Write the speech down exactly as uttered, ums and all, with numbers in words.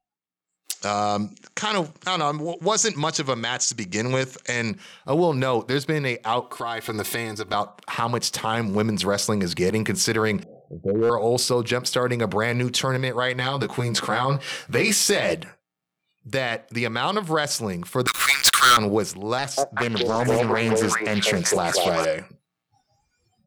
Um, kind of, I don't know, wasn't much of a match to begin with. And I will note, there's been an outcry from the fans about how much time women's wrestling is getting, considering they are also jump-starting a brand new tournament right now, the Queen's Crown. They said that the amount of wrestling for the Queen's Crown was less than Roman Reigns' entrance last Friday.